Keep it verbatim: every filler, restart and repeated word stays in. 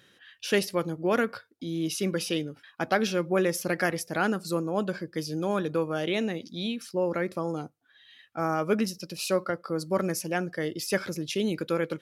шесть водных горок и семь бассейнов, а также более сорок ресторанов, зоны отдыха, казино, ледовая арена и флоу-райд волна. Выглядит это все как сборная солянка из всех развлечений, которые только